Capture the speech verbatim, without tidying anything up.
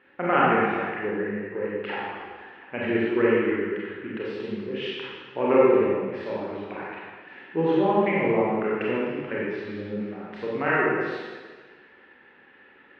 a man in fact wearing a grey cap, and whose grey beard could be distinguished, although we only saw his back, was walking along about twenty paces in advance of Marius.